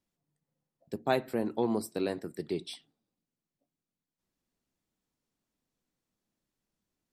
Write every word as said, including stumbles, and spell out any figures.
The pipe ran almost the length of the ditch.